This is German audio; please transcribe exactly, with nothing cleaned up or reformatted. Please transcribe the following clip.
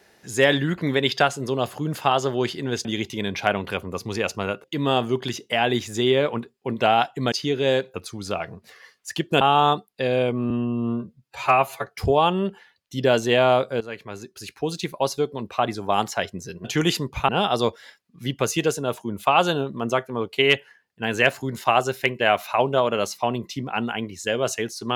sehr lügen, wenn ich das in so einer frühen Phase, wo ich investiere, die richtigen Entscheidungen treffen. Das muss ich erstmal immer wirklich ehrlich sehe und, und da immer Tiere dazu sagen. Es gibt ein paar, ähm, paar Faktoren, die da sehr, äh, sag ich mal, sich positiv auswirken und ein paar, die so Warnzeichen sind. Natürlich ein paar, ne? Also wie passiert das in der frühen Phase? Man sagt immer, okay, in einer sehr frühen Phase fängt der Founder oder das Founding-Team an, eigentlich selber Sales zu machen.